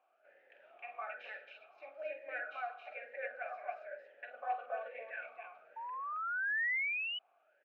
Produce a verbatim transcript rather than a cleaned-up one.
March. So please march, march against the oppressors and the world of down.